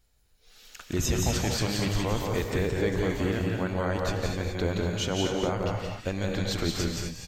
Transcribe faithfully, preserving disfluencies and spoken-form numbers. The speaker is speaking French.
Les circonscriptions limitrophes étaient Vegreville, Wainwright, Edmonton, Sherwood Park, Edmonton Street.